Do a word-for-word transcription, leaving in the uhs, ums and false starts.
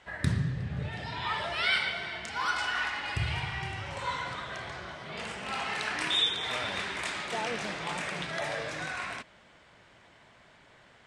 That was an awesome play.